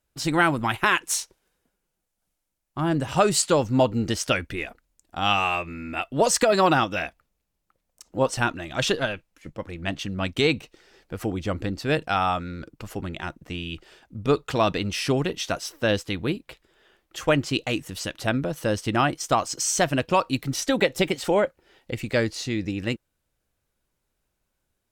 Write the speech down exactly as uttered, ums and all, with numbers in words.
messing around with my hats. I am the host of Modern Dystopia. Um, what's going on out there? What's happening? I should, uh, should probably mention my gig before we jump into it. Um, performing at the book club in Shoreditch. That's Thursday week. twenty-eighth of September, Thursday night. Starts at seven o'clock. You can still get tickets for it if you go to the link